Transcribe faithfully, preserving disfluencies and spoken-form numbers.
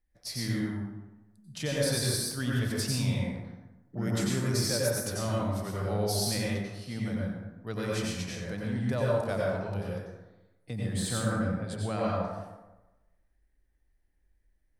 to Genesis three fifteen, which really sets the tone for the whole snake-human relationship, and you dealt with that a little bit in your sermon as well.